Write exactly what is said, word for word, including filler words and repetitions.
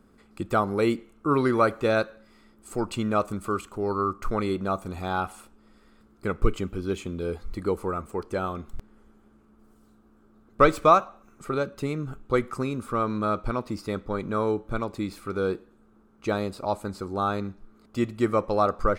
get down late, early like that, fourteen nothing first quarter, twenty-eight nothing half. Going to put you in position to, to go for it on fourth down. Bright spot for that team. Played clean from a penalty standpoint. No penalties for the Giants' offensive line. Did give up a lot of pressure